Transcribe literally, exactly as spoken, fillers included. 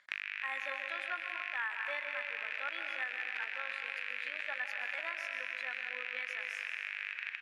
Els autors van portar a terme robatoris a dos i explosius de les pateres luxemburgueses.